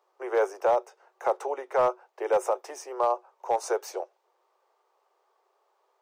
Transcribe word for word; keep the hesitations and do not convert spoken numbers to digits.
Universidad Católica de la Santísima Concepción.